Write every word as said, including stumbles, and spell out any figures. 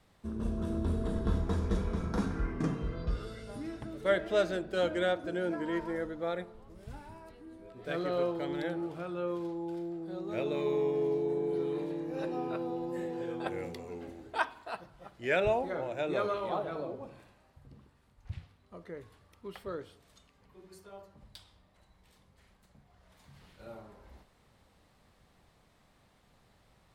Very pleasant uh, good afternoon, good evening, everybody. Thank hello, you for coming in. Hello. Hello. Hello. Hello. Yellow yeah. or hello? Yellow or hello. Okay, who's first? Who we start? Uh,